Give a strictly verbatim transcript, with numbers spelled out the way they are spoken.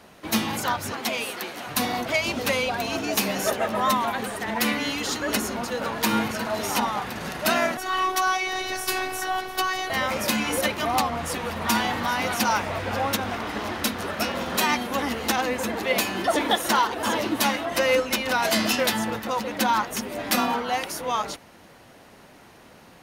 Intoxicated. Hey baby, he's Mister Wrong. Maybe you should listen to the words of the song. Birds on wire, your skirts on fire. Now please take a moment to admire my attire. Black one colors and big two socks. White veil Levi's and shirts with polka dots. Rolex watch.